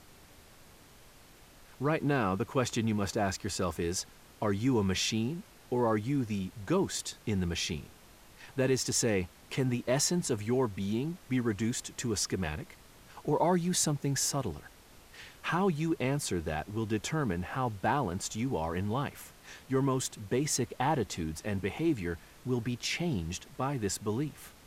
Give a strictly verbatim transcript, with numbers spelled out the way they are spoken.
Right now, the question you must ask yourself is, are you a machine, or are you the ghost in the machine? That is to say, can the essence of your being be reduced to a schematic, or are you something subtler? How you answer that will determine how balanced you are in life. Your most basic attitudes and behavior will be changed by this belief.